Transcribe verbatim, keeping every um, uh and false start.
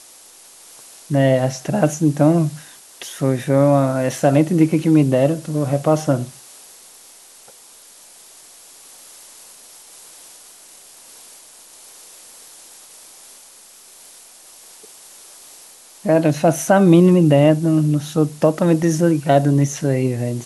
né, as traças, então foi, foi uma excelente dica que me deram, estou repassando. Cara, eu faço a mínima ideia, não, não sou totalmente desligado nisso aí, velho.